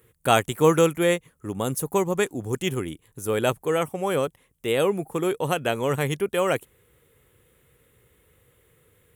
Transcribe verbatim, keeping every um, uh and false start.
কাৰ্তিকৰ দলটোৱে ৰোমাঞ্চকৰভাৱে উভতি ধৰি জয়লাভ কৰাৰ সময়ত তেওঁৰ মুখলৈ অহা ডাঙৰ হাঁহিটো তেওঁ ৰাখি